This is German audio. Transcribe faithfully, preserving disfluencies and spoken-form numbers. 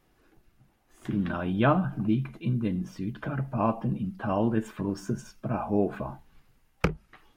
Sinaia liegt in den Südkarpaten im Tal des Flusses Prahova.